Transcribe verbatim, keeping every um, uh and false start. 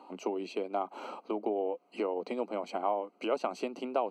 做一些。那如果有听众朋友想要比较想先听到